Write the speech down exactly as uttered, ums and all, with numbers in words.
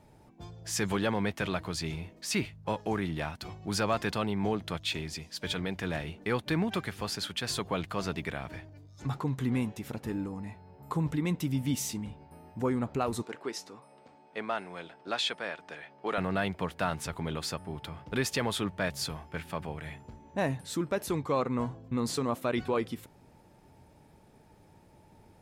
Se vogliamo metterla così, sì, ho origliato. Usavate toni molto accesi, specialmente lei, e ho temuto che fosse successo qualcosa di grave. Ma complimenti, fratellone. Complimenti vivissimi. Vuoi un applauso per questo? Emmanuel, lascia perdere. Ora non ha importanza come l'ho saputo. Restiamo sul pezzo, per favore. Eh, sul pezzo un corno. Non sono affari tuoi chi fa...